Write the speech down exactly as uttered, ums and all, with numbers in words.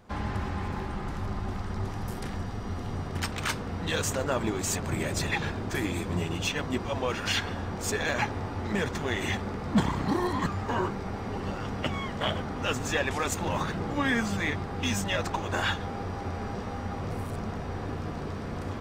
Не останавливайся, приятель. Ты мне ничем не поможешь. Все мертвы. Нас взяли врасплох. Вывезли из ниоткуда.